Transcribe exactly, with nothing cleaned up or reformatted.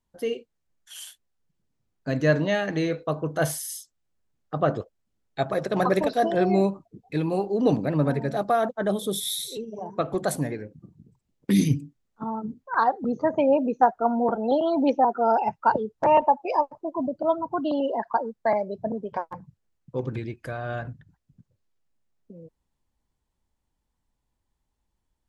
Berarti ngajarnya di fakultas apa tuh? Apa itu kan Aku matematika kan sih, ilmu ilmu umum kan matematika itu apa ada, ada khusus iya. fakultasnya gitu? Um, ah, bisa sih, bisa ke murni, bisa ke F K I P, tapi aku kebetulan aku di F K I P, di pendidikan. Oh, pendidikan.